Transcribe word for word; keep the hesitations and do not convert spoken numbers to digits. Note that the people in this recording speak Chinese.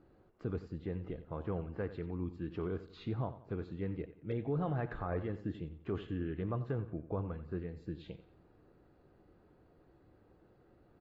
这个时间点，哦，就我们在节目录制九月二十七号这个时间点，美国他们还卡一件事情，就是联邦政府关门这件事情。